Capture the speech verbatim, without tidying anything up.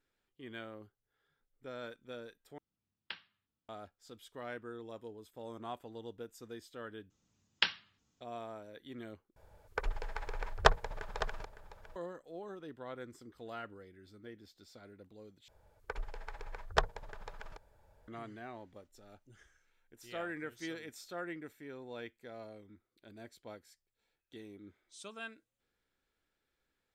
you know, the the twenty, uh, subscriber level was falling off a little bit, so they started, uh, you know, or or they brought in some collaborators and they just decided to blow the shit on now, but uh, it's starting yeah, to feel some... it's starting to feel like um, an Xbox game. So then.